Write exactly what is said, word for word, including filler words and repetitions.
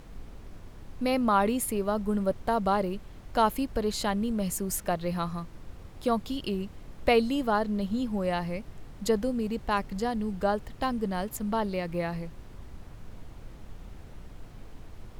ਮੈਂ ਮਾੜੀ ਸੇਵਾ ਗੁਣਵੱਤਾ ਬਾਰੇ ਕਾਫ਼ੀ ਪਰੇਸ਼ਾਨੀ ਮਹਿਸੂਸ ਕਰ ਰਿਹਾ ਹਾਂ ਕਿਉਂਕਿ ਇਹ ਪਹਿਲੀ ਵਾਰ ਨਹੀਂ ਹੋਇਆ ਹੈ ਜਦੋਂ ਮੇਰੇ ਪੈਕੇਜਾਂ ਨੂੰ ਗ਼ਲਤ ਢੰਗ ਨਾਲ ਸੰਭਾਲਿਆ ਗਿਆ ਹੈ।